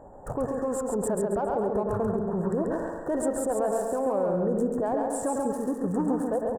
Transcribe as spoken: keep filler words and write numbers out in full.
Autre chose qu'on ne savait pas, qu'on est en train de découvrir, quelles observations euh, médicales, scientifiques vous vous faites